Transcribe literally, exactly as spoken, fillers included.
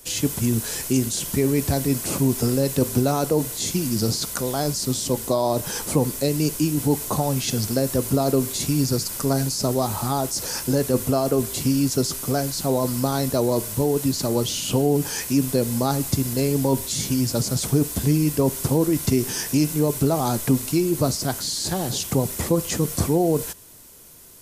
worship you in spirit and in truth. Let the blood of Jesus cleanse us, O God, from any evil conscience. Let the blood of Jesus cleanse our hearts. Let the blood of Jesus cleanse our mind, our bodies, our soul, in the mighty name of Jesus, as we plead authority in your blood to give us access to approach your throne.